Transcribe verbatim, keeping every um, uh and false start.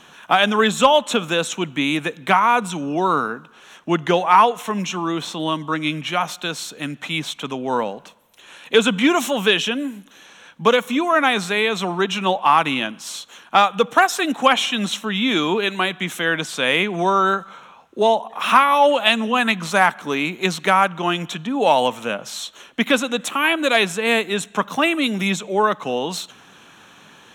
Uh, and the result of this would be that God's word would go out from Jerusalem, bringing justice and peace to the world. It was a beautiful vision, but if you were in Isaiah's original audience, uh, the pressing questions for you, it might be fair to say, were, well, how and when exactly is God going to do all of this? Because at the time that Isaiah is proclaiming these oracles,